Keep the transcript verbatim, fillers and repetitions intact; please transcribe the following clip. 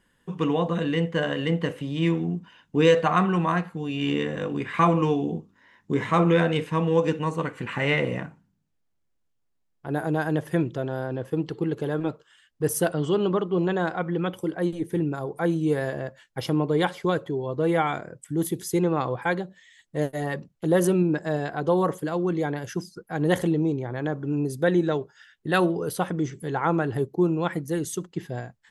بالوضع اللي انت اللي انت فيه و... ويتعاملوا معاك وي... ويحاولوا ويحاولوا يعني يفهموا وجهة نظرك في الحياة يعني. انا انا انا فهمت انا انا فهمت كل كلامك. بس اظن برضو ان انا قبل ما ادخل اي فيلم او اي، عشان ما اضيعش وقتي واضيع فلوسي في سينما او حاجه، آه، لازم آه، ادور في الاول، يعني اشوف انا داخل لمين. يعني انا بالنسبه لي، لو لو صاحب العمل هيكون واحد زي السبكي،